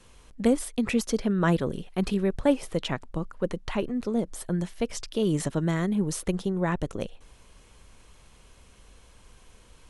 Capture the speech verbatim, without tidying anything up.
This interested him mightily, and he replaced the checkbook with the tightened lips and the fixed gaze of a man who was thinking rapidly.